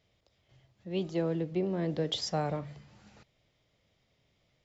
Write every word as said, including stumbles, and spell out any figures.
видео любимая дочь сара